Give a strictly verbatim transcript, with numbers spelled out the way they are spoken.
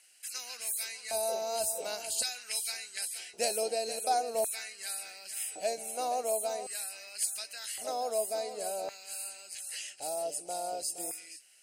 No lo gañas, masar lo gañas, de lo del pan lo gañas, en no lo gañas, fatah no lo gañas, as masjid.